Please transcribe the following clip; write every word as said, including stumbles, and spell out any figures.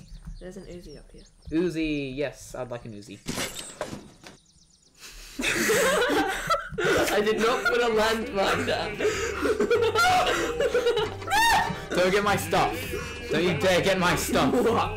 There's an Uzi up here. Uzi, yes, I'd like an Uzi. I did not put a landmine down. Don't get my stuff. Don't you dare get my stuff. What?